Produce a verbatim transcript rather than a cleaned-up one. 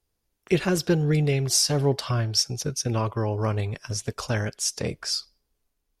It has been renamed several times since its inaugural running as the Claret Stakes.